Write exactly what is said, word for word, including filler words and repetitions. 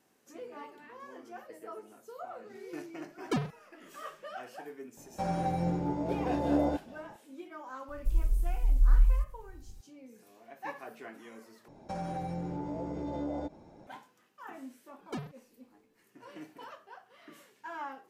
Big, I apologize. I'm so sorry. I should have insisted. Yeah. Well, you know, I would have kept saying, I have orange juice. Oh, I think I drank yours as well. I'm sorry. uh,